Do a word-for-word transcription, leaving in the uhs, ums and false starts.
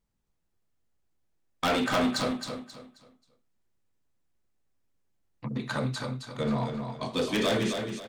Alicante. Alicante, genau. genau. Ach, das wird eigentlich, eigentlich